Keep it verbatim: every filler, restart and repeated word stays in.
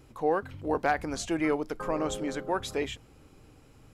Korg. We're back in the studio with the Kronos Music Workstation.